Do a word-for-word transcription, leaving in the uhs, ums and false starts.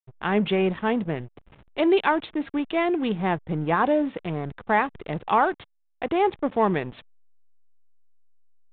I'm Jade Hindman. In the arts this weekend, we have Pinatas and Craft as Art, a dance performance